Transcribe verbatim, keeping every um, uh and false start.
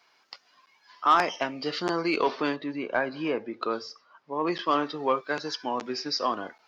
I am definitely open to the idea because I've always wanted to work as a small business owner.